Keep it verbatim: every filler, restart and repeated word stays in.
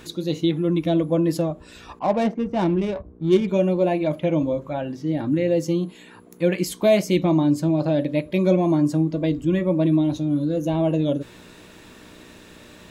यसको चाहिँ safe load निकाल्नु पर्ने छ। अब यसले चाहिँ हामीले यही गर्नको लागि अप्ठ्यारो भएको कारणले चाहिँ हामीले यसलाई चाहिँ एउटा स्क्वायर सेपमा मान्छौँ अथवा एउटा रेक्टेङ्गलमा मान्छौँ। तपाईँ जुनै पनि बनाउन सक्नुहुन्छ जहाँबाट गर्दा